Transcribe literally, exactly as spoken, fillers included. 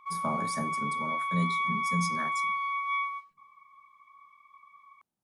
His father sent him to an orphanage in Cincinnati.